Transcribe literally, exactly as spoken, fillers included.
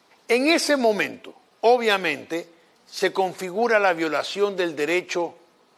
En ese momento, obviamente, se configura la violación del derecho